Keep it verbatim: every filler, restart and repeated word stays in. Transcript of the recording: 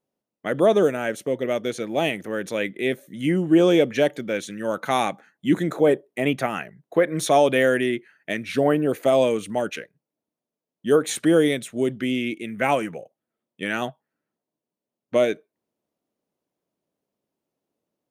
My brother and I have spoken about this at length, where it's like, if you really object to this and you're a cop, you can quit anytime. Quit in solidarity and join your fellows marching. Your experience would be invaluable, you know? But